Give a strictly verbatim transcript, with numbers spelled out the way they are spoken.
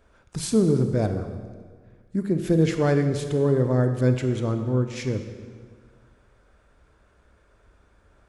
The sooner the better. You can finish writing the story of our adventures on board ship.